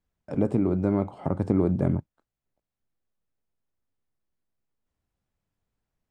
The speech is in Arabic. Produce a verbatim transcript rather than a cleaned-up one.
الآلات اللي قدامك والحركات اللي قدامك.